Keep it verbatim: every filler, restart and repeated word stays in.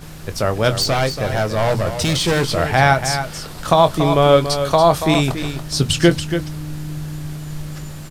It's our website that has all of our t-shirts, our hats, coffee mugs, coffee, subscription.